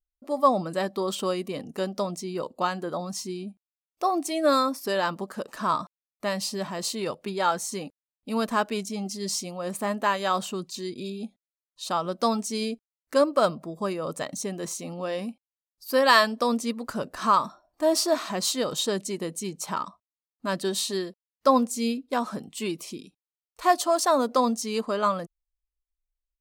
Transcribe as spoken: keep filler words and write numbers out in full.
部分我们再多说一点跟动机有关的东西。动机呢，虽然不可靠，但是还是有必要性，因为它毕竟是行为三大要素之一，少了动机根本不会有展现的行为。虽然动机不可靠，但是还是有设计的技巧，那就是动机要很具体，太抽象的动机会让人